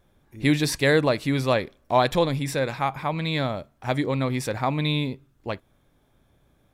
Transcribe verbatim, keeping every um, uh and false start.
He was just scared. Like, he was like, oh, I told him, he said, how, how many, uh, have you, oh no, he said, how many, like,